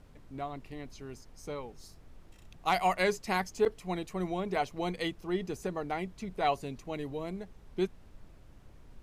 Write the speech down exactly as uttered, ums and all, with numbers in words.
non-cancerous cells. I R S Tax Tip twenty twenty-one dash one eighty-three, December ninth, two thousand twenty-one.